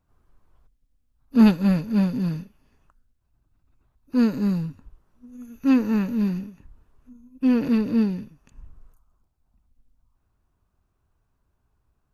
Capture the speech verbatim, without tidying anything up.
うんうんうんうん。うんうん。うんうんうん。うんうんうん。